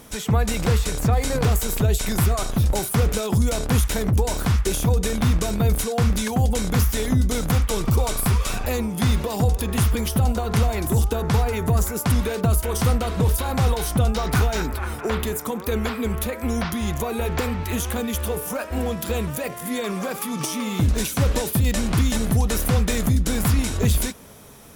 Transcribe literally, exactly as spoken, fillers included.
Ich mal die gleiche Zeile, das ist leicht gesagt. Auf Rap darüber hab ich kein Bock. Ich hau dir lieber mein Flow um die Ohren, bis dir übel wird und kotzt. Envy behauptet, ich bring Standardlines. Doch dabei, was ist du, der das Wort Standard noch zweimal auf Standard reimt? Und jetzt kommt er mit nem Techno-Beat, weil er denkt, ich kann nicht drauf rappen und renn weg wie ein Refugee. Ich rap auf jeden Beat, wurde von Davy besiegt. Ich fick